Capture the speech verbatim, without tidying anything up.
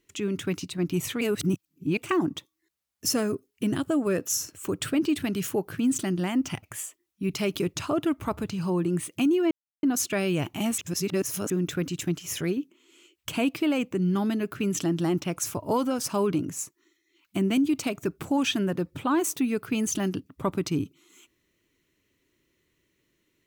June twenty twenty-three account. So, in other words, for twenty twenty-four Queensland land tax, you take your total property holdings anywhere in Australia as for June twenty twenty-three, calculate the nominal Queensland land tax for all those holdings, and then you take the portion that applies to your Queensland property